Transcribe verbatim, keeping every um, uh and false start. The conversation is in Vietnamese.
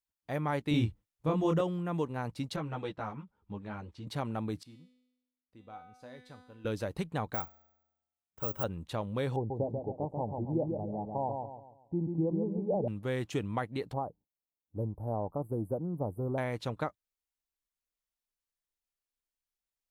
em i tê vào mùa đông năm một nghìn chín trăm năm mươi tám đến một nghìn chín trăm năm mươi chín, thì bạn sẽ chẳng cần lời giải thích nào cả. Thơ thẩn trong mê hồn trận của các phòng thí nghiệm và nhà kho, tìm kiếm những bí ẩn về chuyển mạch điện thoại, lần theo các dây dẫn và dơ le trong các